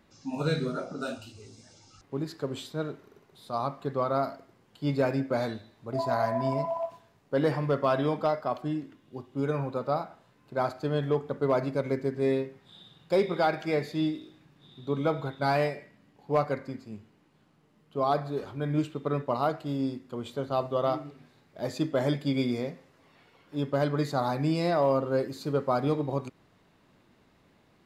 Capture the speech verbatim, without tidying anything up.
महोदय द्वारा प्रदान की गई है। पुलिस कमिश्नर साहब के द्वारा की जा रही पहल बड़ी सराहनीय है। पहले हम व्यापारियों का काफ़ी उत्पीड़न होता था कि रास्ते में लोग टप्पेबाजी कर लेते थे, कई प्रकार की ऐसी दुर्लभ घटनाएं हुआ करती थी। तो आज हमने न्यूज़पेपर में पढ़ा कि कमिश्नर साहब द्वारा ऐसी पहल की गई है। ये पहल बड़ी सराहनीय है और इससे व्यापारियों को बहुत